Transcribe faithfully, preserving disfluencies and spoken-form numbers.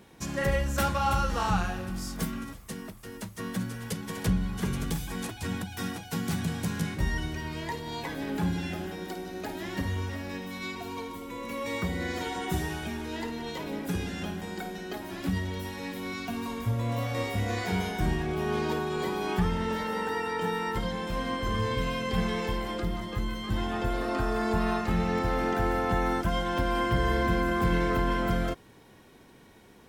Days of our lives.